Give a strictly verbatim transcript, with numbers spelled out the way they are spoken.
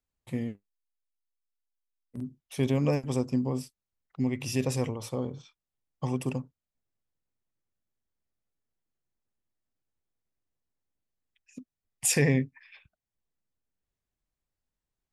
que sería uno de mis pasatiempos como que quisiera hacerlo, ¿sabes? A futuro. Sí,